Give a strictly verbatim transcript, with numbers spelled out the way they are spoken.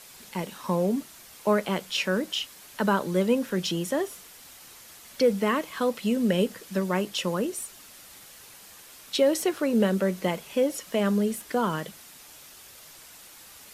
at home, or at church about living for Jesus? Did that help you make the right choice? Joseph remembered that his family's God